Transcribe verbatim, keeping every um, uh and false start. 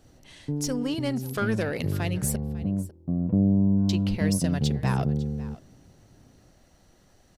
to lean in further in finding something she cares so much about.